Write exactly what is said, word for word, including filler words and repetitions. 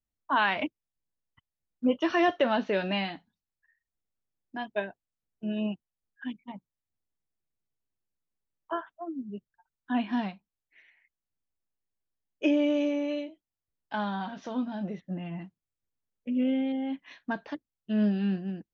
はい。めっちゃ流行ってますよね。なんか、うん。はいはい。あ、そうなんですか。はいはい。ええ、ああ、そうなんですね。ええ、ま、たうんうんうん。